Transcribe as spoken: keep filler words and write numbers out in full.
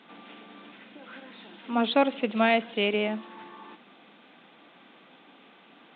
мажор седьмая серия